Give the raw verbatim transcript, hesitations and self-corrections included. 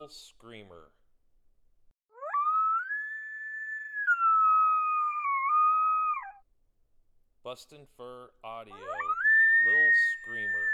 Screamer. Bustin' Fur Audio, Lil Screamer.